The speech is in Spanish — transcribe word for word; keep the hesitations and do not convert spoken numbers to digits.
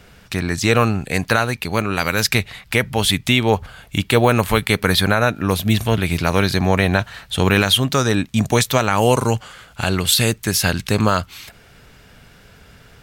que les dieron entrada y que bueno, la verdad es que qué positivo y qué bueno fue que presionaran los mismos legisladores de Morena sobre el asunto del impuesto al ahorro, a los CETES, al tema